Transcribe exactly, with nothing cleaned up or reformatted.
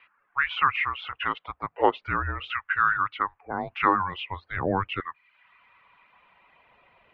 Researchers suggested the posterior superior temporal gyrus was the origin of